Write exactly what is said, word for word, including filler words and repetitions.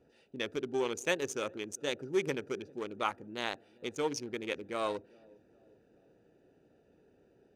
you know, put the ball on the centre circle instead, because we're going to put this ball in the back of the net. It's obviously going to get the goal.